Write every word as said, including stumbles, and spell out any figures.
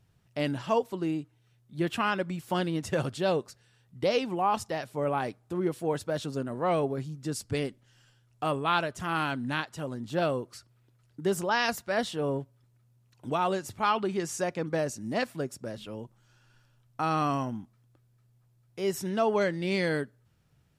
and hopefully you're trying to be funny and tell jokes. Dave lost that for like three or four specials in a row where he just spent a lot of time not telling jokes. This last special, while it's probably his second best Netflix special, um, it's nowhere near